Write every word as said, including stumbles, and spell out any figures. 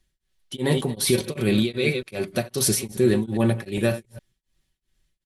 Tiene como cierto relieve que al tacto se siente de muy buena calidad.